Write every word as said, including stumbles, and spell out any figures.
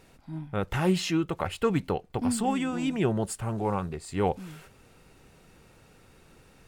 うん、大衆とか人々とかそういう意味を持つ単語なんですよ、うんうんうん